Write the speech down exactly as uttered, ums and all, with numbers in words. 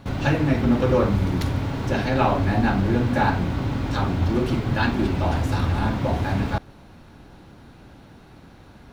ถ้ายังไงคุณนพดลจะให้เราแนะนำเรื่องการทำธุรกิจด้านอื่นต่อสามารถบอกได้นะครับ